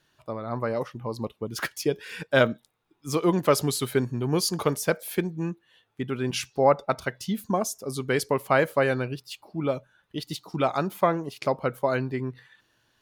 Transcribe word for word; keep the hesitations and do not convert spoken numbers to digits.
aber da haben wir ja auch schon tausendmal drüber diskutiert. Ähm, so irgendwas musst du finden. Du musst ein Konzept finden, wie du den Sport attraktiv machst. Also Baseball fünf war ja ein richtig cooler, richtig cooler Anfang. Ich glaube halt vor allen Dingen,